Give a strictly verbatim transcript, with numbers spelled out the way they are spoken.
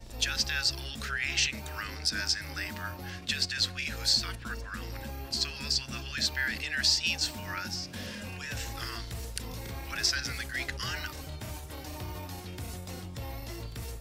Just as all creation groans as in labor, just as we who suffer groan, so also the Holy Spirit intercedes for us with um, what it says in the Greek, un